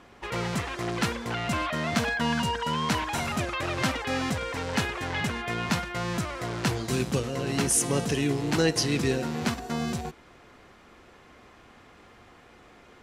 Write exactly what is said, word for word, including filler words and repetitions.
Улыбаясь, смотрю на тебя.